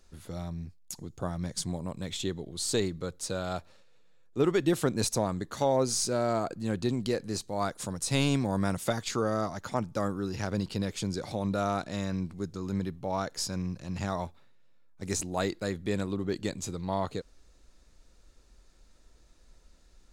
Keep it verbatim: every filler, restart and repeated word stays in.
with, um, with Pro M X and whatnot next year, but we'll see. But uh, a little bit different this time because, uh, you know, didn't get this bike from a team or a manufacturer. I kind of don't really have any connections at Honda, and with the limited bikes and, and how, I guess, late they've been a little bit getting to the market.